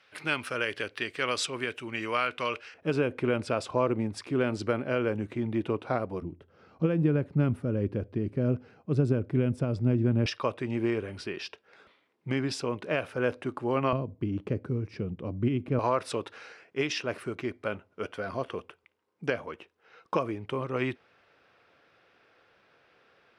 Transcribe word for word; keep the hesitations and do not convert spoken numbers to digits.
Nem felejtették el a Szovjetunió által ezerkilencszázharminckilencben ellenük indított háborút. A lengyelek nem felejtették el az ezerkilencszáznegyvenes katynyi vérengzést. Mi viszont elfeledtük volna a békekölcsönt, a békeharcot, és legfőképpen ötvenhatot? Dehogy. Covingtonra itt